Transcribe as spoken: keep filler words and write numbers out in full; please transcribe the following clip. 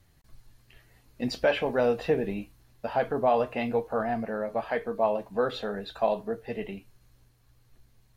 In special relativity, the hyperbolic angle parameter of a hyperbolic versor is called rapidity.